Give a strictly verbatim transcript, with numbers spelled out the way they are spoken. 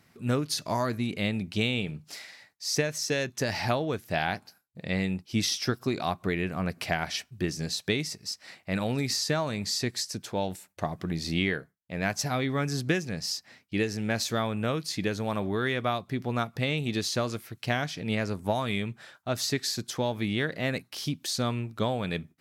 Notes are the end game. Seth said to hell with that, and he strictly operated on a cash business basis and only selling six to twelve properties a year. And that's how he runs his business. He doesn't mess around with notes. He doesn't want to worry about people not paying. He just sells it for cash, and he has a volume of six to twelve a year, and it keeps them going. It